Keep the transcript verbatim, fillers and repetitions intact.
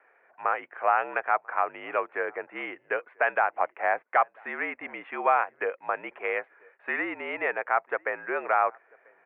มาอีกครั้งนะครับคราวนี้เราเจอกันที่ The Standard Podcast กับซีรีส์ที่มีชื่อว่า The Money Case ซีรีส์นี้เนี่ยนะครับจะเป็นเรื่องราว